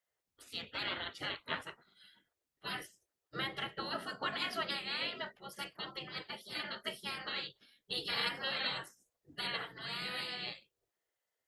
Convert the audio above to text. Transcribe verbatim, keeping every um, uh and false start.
siete de la noche de casa. Pues me entretuve fue con eso, llegué y me puse, continué tejiendo, tejiendo y, y ya eso de las, de las nueve